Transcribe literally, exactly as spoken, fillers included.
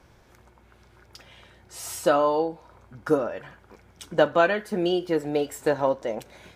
So good. The butter to me just makes the whole thing.